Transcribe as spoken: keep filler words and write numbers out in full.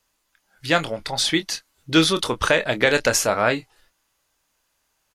Viendront ensuite deux autres prêts à Galatasaray.